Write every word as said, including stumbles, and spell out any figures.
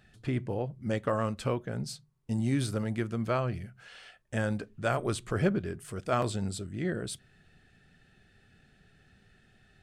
people make our own tokens and use them and give them value. And that was prohibited for thousands of years.